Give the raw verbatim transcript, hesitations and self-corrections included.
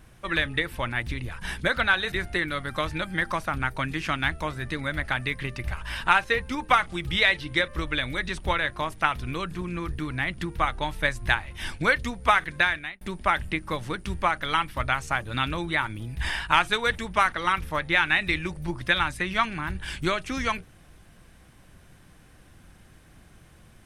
problem there for Nigeria. We're gonna let this thing know because not make us an condition and cause the thing we make a day critical. I say two pack with B I G get problem. Where this quarter cost start no do no do nine two pack on first die. Where two pack die nine two pack take off. Where two pack land for that side. And I know what I mean. I say where two pack land for there and then they look book tell and say young man you're too young.